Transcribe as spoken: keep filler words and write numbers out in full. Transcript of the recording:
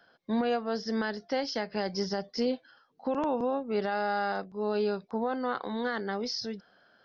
Umuyobozi Martin Shyaka yagize ati “Kuri ubu biragoye kubona umwana w'isugi.